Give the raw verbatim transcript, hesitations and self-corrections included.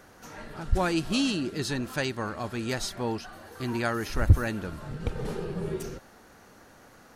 Why he is in favour of a yes vote in the Irish referendum.